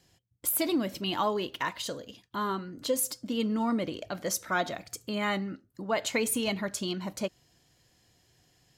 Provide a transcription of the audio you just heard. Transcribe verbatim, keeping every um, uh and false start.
sitting with me all week, actually, um, just the enormity of this project and what Tracy and her team have taken